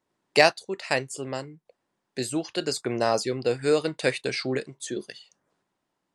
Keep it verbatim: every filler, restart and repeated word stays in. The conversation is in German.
Gertrud Heinzelmann besuchte das Gymnasium der Höheren Töchterschule in Zürich.